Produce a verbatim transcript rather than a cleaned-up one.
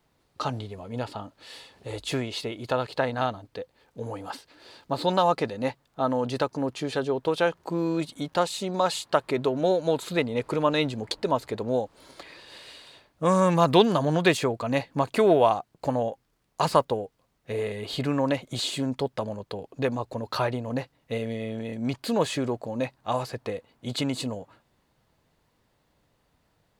管理には皆さん、えー、注意していただきたいななんて思います。まあ、そんなわけでね、あの自宅の駐車場到着いたしましたけども、もうすでにね車のエンジンも切ってますけども、うーんまあどんなものでしょうかね。まあ、今日はこの朝と、えー、昼のね一瞬撮ったものとで、まあ、この帰りのね、えー、みっつの収録をね合わせていちにちの